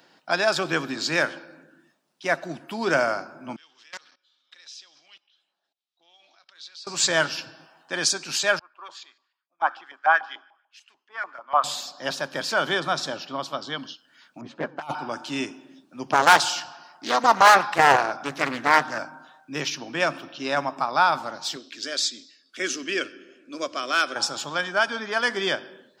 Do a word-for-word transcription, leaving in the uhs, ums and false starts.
Aliás, eu devo dizer que a cultura no meu governo cresceu muito com a presença do Sérgio. Interessante, o Sérgio trouxe uma atividade estupenda. Nós, essa é a terceira vez, né, Sérgio, que nós fazemos um espetáculo aqui no Palácio, e é uma marca determinada neste momento, que é uma palavra, se eu quisesse resumir numa palavra essa solenidade, eu diria alegria.